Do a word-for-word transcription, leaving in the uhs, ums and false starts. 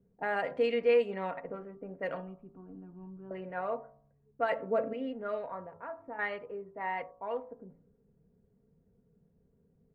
uh, day to day, you know, those are things that only people in the room really know. But what we know on the outside is that all of the